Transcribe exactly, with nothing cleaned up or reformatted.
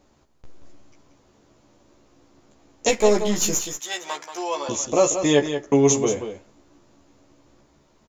Экологический день Макдональдс, проспект Дружбы.